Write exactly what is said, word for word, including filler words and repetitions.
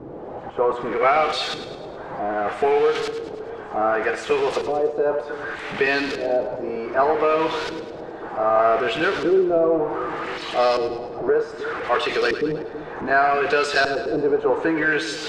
Shoulders can go out, uh, forward. Uh, you got swivel at the biceps, bend at the elbow. Uh, there's no, really no uh, wrist articulation. Now it does have individual fingers